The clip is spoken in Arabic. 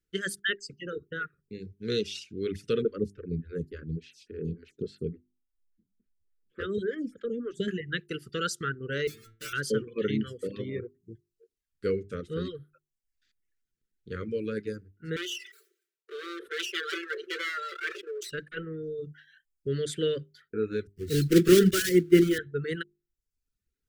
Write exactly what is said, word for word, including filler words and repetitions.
فيها سناكس كده وبتاع. مم، ماشي، والفطار نبقى نفطر من هناك يعني، مش مش قصة دي. يعني إيه الفطار عمره سهل هناك، الفطار اسمع انه رايق، عسل سفر وطحينه ريف، اه، وفطير. جو بتاع الفيوم. اه يا عم والله جامد. ماشي. اه ماشي يا معلم، بعد كده اكل وسكن و... ومواصلات. كده زي الفل. البروجرام بقى ايه الدنيا بما انك